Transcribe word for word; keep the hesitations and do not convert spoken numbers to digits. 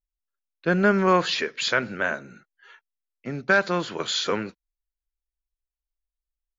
The number of ships and men in battles was sometimes